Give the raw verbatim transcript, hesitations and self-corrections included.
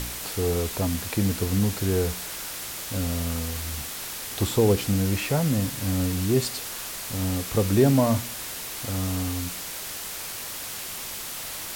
там какими-то внутри тусовочными вещами есть проблема